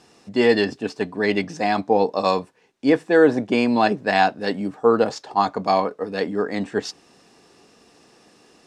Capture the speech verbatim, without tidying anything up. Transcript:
did is just a great example of, if there is a game like that that you've heard us talk about or that you're interested